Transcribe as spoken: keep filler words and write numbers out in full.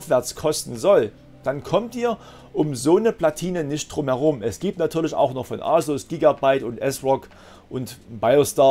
aufwärts kosten soll, dann kommt ihr um so eine Platine nicht drum herum. Es gibt natürlich auch noch von Asus, Gigabyte und ASRock und Biostar